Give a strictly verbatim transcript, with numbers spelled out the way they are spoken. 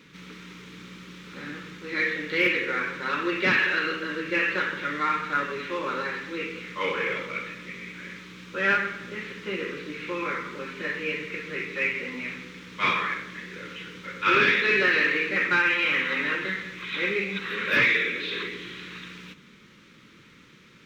We heard some data Rothfeld. We got uh, we got something from Rothfeld before last week. Oh, hell, that didn't mean anything. Well, yes, it did. It was before it was said he had complete faith in you. All right, maybe that's true. But it was a good letter. He sent by Ann, remember? Maybe you can see that. Thank you.